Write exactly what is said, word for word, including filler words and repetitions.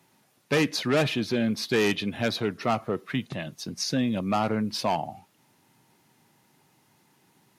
Bates rushes on stage and has her drop her pretense and sing a modern song.